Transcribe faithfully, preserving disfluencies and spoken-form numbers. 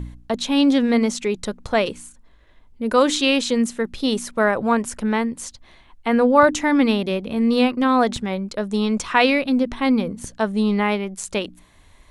a change of ministry took place. Negotiations for peace were at once commenced, and the war terminated in the acknowledgement of the entire independence of the United States.